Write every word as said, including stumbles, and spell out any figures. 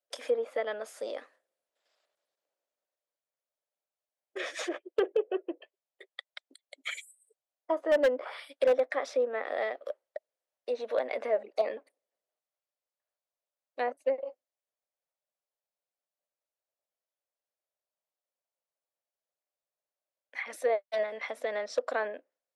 كيف رسالة نصية. حسنًا، إلى اللقاء شيماء، يجب أن أذهب الآن. مع السلامة. حسنًا حسنًا، شكرًا.